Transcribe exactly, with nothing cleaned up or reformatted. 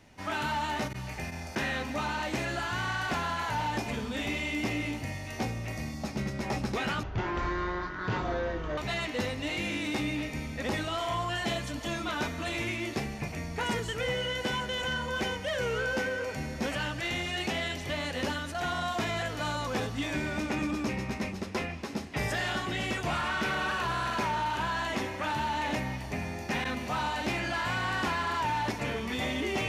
And why you lied to me when I'm bending knee. If you'll only listen to my pleas, 'cause it's really nothing I wanna do, 'cause I really can't stand it, I'm so in love with you. Tell me why you cried and why you lied to me.